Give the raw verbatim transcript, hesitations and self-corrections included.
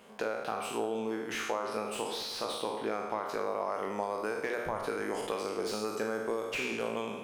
də təmsil olunmuyor, üç faizdən çox səs toplayan partiyalara ayrılmalıdır. Belə partiya da yoxdur Azərbaycanda. Demək bu iki milyonun